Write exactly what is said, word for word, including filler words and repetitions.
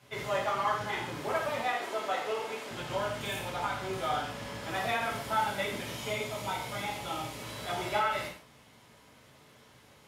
It's like on our campus. What if I had some like little pieces of door skin with a hot glue gun, and I had them kind of make the shape of my transom, and we got it